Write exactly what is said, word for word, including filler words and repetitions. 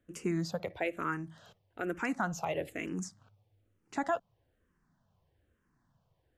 to CircuitPython on the Python side of things, check out